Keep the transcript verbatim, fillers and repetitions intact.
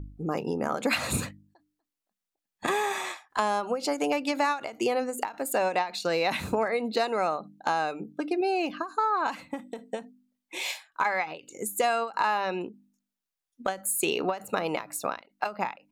my email address, um, which I think I give out at the end of this episode, actually, or in general. Um, look at me. Ha ha. All right. So um, let's see. What's my next one? Okay.